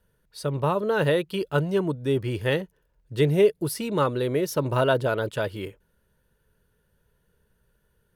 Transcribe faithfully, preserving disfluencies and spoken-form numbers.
संभावना है कि अन्य मुद्दे भी हैं, जिन्हें उसी मामले में संभाला जाना चाहिए.